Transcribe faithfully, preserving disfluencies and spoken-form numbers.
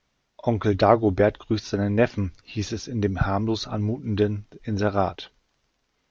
Onkel Dagobert grüßt seinen Neffen, hieß es in dem harmlos anmutenden Inserat.